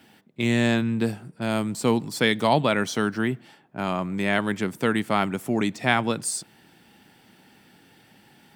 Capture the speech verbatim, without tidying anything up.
And um, so, say a gallbladder surgery, um, the average of thirty-five to forty tablets